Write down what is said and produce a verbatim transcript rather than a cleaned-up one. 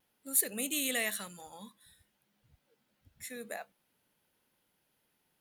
รู้สึกไม่ดีเลยอะค่ะหมอ คือแบบ